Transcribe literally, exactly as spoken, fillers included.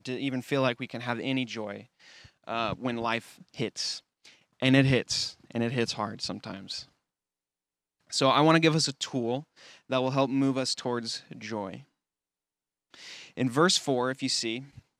to even feel like we can have any joy uh, when life hits. And it hits, and it hits hard sometimes. So I want to give us a tool that will help move us towards joy. In verse four, if you see,